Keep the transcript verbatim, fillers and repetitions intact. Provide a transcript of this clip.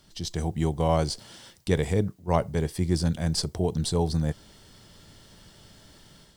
just to help your guys get ahead, write better figures and, and support themselves and their